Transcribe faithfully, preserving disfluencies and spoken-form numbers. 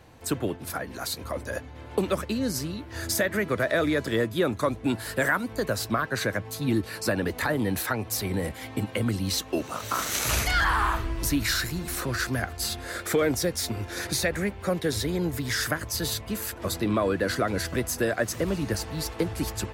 zu Boden fallen lassen konnte. Und noch ehe sie, Cedric oder Elliot reagieren konnten, rammte das magische Reptil seine metallenen Fangzähne in Emilys Oberarm. Sie schrie vor Schmerz, vor Entsetzen. Cedric konnte sehen, wie schwarzes Gift aus dem Maul der Schlange spritzte, als Emily das Biest endlich zu